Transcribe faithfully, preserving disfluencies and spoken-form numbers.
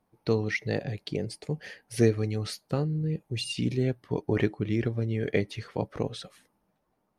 должное Агентству за его неустанные усилия по урегулированию этих вопросов.